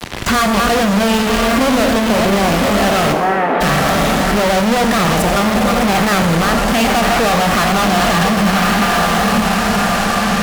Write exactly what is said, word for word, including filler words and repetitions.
ทานก็ยังไม่ไม่เยอะไม่เยอะเลยอร่อยเดี๋ยวไว้มีโอกาสจะต้องแนะนำว่าให้ครอบครัวมาทานบ้างนะคะ